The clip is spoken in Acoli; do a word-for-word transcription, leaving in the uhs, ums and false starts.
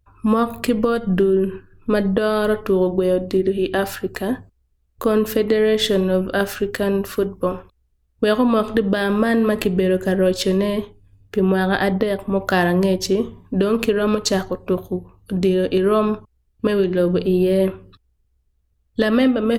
Mok ki bot dul ma doro tuko gweyo odilo i Africa, Confederation of African Football, wek omok di bar man ma kibedo ka rocone pi mwaka adek mokalo angeci dong kiromo cako tuko odilo i Rome me wi lobo iye. Lamemba me